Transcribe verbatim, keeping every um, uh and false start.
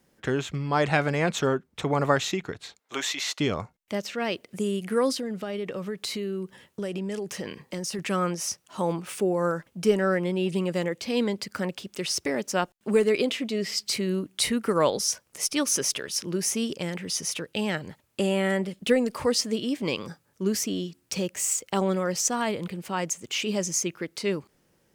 characters might have an answer to one of our secrets, Lucy Steele. That's right. The girls are invited over to Lady Middleton and Sir John's home for dinner and an evening of entertainment to kind of keep their spirits up, where they're introduced to two girls, the Steele sisters, Lucy and her sister Anne. And during the course of the evening, Lucy takes Eleanor aside and confides that she has a secret too.